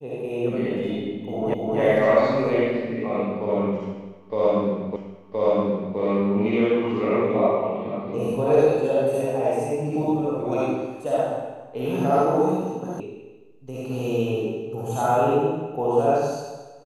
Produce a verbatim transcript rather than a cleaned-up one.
Oye, y, y acabas en Reddit con, con, con, con, con un nivel cultural muy bajo, ¿no? Imagino. Es correcto, o sea, ese- a ese es mi punto en lo que voy. O sea, ellos estaban muy víctimas de que no saben cosas